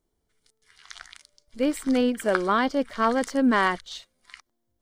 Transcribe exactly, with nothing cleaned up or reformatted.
This needs a lighter color to match.